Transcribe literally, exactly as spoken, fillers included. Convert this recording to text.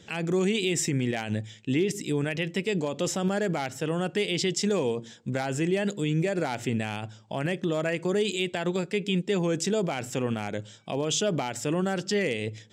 আগ্রহী AC Milan. Leeds United থেকে গত সামারে বার্সেলোনাতে এসেছিল ব্রাজিলিয়ান উইঙ্গার রাফিনা। অনেক লড়াই করেই এই তারকাকে কিনতে হয়েছিল বার্সেলোনার। অবশ্য বার্সেলোনার চেয়ে